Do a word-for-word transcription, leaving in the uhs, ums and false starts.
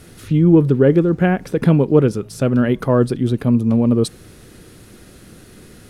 few of the regular packs that come with, what is it, seven or eight cards that usually comes in the one of those.